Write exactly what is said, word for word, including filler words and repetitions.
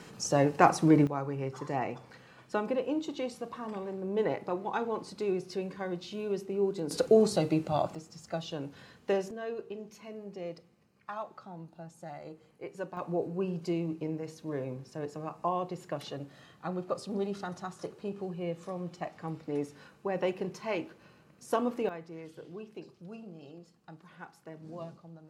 So that's really why we're here today. So I'm going to introduce the panel in a minute, but what I want to do is to encourage you as the audience to also be part of this discussion. There's no intended outcome per se, it's about what we do in this room. So it's about our discussion, and we've got some really fantastic people here from tech companies where they can take some of the ideas that we think we need and perhaps then work on them